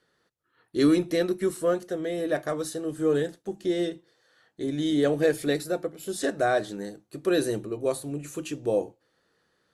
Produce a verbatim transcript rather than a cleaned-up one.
Eu entendo que o funk também ele acaba sendo violento porque ele é um reflexo da própria sociedade, né? Que, por exemplo, eu gosto muito de futebol.